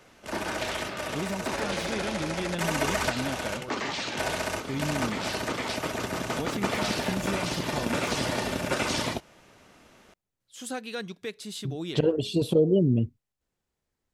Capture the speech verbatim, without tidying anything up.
우리 정치권에서도 이런 용기 있는 분들이 가능할까요? 의문입니다. 워싱턴 김수영 특파원의 수사기간 육백칠십오 일.